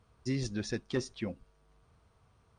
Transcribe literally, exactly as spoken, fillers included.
de cette question.